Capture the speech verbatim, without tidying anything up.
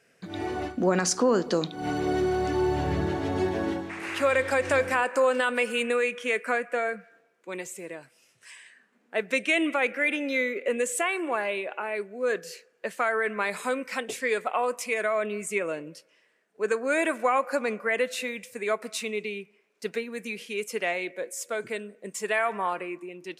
Buon ascolto. Kia ora koutou katoa, ngā mihi nui kia koutou. Buonasera. I begin by greeting you in the same way I would if I were in my home country of Aotearoa, New Zealand, with a word of welcome and gratitude for the opportunity to be with you here today, but spoken in Te Reo Māori, the Indigenous